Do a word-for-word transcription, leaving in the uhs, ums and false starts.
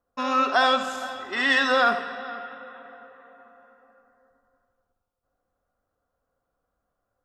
الأفئدة